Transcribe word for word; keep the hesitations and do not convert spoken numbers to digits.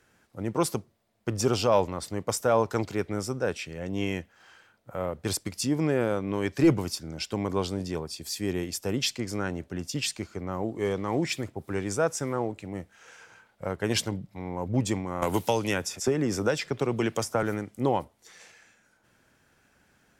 Он не просто поддержал нас, но и поставил конкретные задачи. И они э, перспективные, но и требовательные, что мы должны делать и в сфере исторических знаний, политических, и нау- э, научных, популяризации науки. Мы, э, конечно, будем э, выполнять цели и задачи, которые были поставлены. Но